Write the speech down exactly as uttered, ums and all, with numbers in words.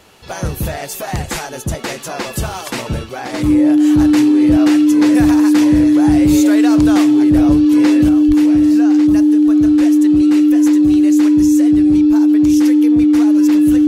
Burn fast, fast, how to take that time of talk. Moment right here, I do it all, I do it all. Moment right here, straight up though, I don't get no question. Look, nothing but the best of me, invest in me, that's what they said to me. Poverty stricken me, problems conflict.